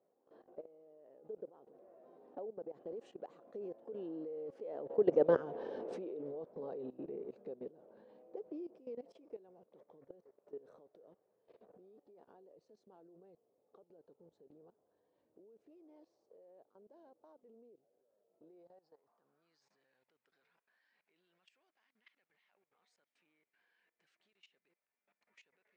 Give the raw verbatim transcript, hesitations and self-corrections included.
ضد بعضه او ما بيعترفش باحقيه كل فئه او كل جماعه في المواطنه الكامله. ده بيجي نتيجه لمعتقدات خاطئه، بيجي على اساس معلومات قد لا تكون سليمه، وفي ناس عندها بعض الميل لهذا التمييز ضد غيرها. المشروع ده ان احنا بنحاول نأثر في تفكير الشباب وشباب